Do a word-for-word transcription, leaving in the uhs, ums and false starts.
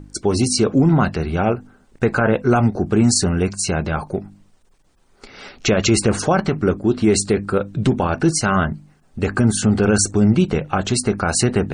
dispoziție un material pe care l-am cuprins în lecția de acum. Ceea ce este foarte plăcut este că, după atâția ani, de când sunt răspândite aceste casete pe